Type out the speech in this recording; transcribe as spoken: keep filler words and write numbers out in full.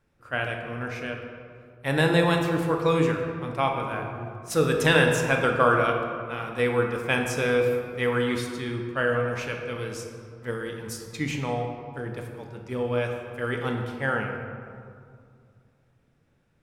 democratic ownership. And then they went through foreclosure on top of that. So the tenants had their guard up. Uh, they were defensive. They were used to prior ownership that was very institutional, very difficult to deal with, very uncaring.